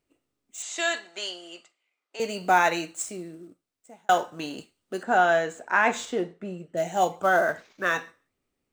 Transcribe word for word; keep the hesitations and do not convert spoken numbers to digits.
should need anybody to to help me, because I should be the helper, not